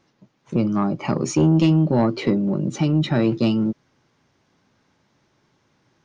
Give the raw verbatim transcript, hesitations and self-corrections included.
原來頭先經過屯門青翠徑